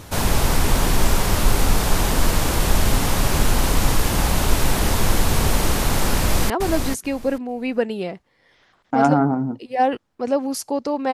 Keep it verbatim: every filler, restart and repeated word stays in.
ना मतलब जिसके ऊपर मूवी बनी है, हाँ हाँ मतलब हाँ हाँ। यार मतलब उसको तो मैं